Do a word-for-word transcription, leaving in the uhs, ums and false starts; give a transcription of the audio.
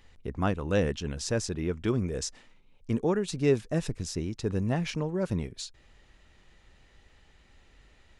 It might allege a necessity of doing this in order to give efficacy to the national revenues.